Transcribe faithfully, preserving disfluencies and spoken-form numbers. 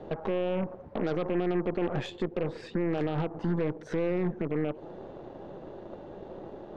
Tak nezapomenem potom ještě prosím na nahatý věci, nebo na